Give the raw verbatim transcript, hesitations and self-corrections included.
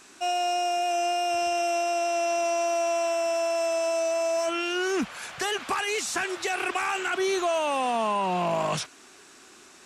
Del Paris Saint-Germain, amigos.